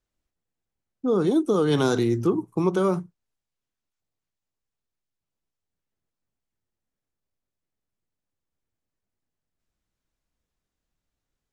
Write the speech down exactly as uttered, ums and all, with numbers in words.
Todo bien, todo bien, Adri. ¿Y tú? ¿Cómo te va?